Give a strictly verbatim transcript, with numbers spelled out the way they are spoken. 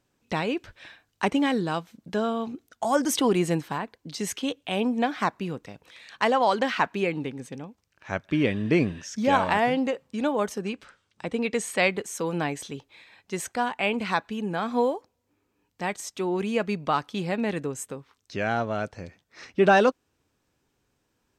Type, I think I love the all the stories in fact जिसके end ना happy होते हैं. I love all the happy endings, you know. Happy endings? Yeah, and you know what, Sudeep? I think it is said so nicely. जिसका end happy ना हो, that story अभी बाकी है मेरे दोस्तों. क्या बात है. ये dialogue